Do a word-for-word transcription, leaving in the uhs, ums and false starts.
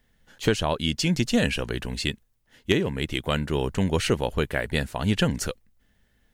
缺少以经济建设为中心。也有媒体关注中国是否会改变防疫政策。